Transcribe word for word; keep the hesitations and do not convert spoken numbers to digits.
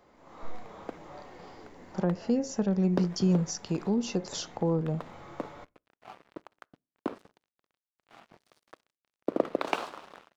профессор лебединский учат в школе.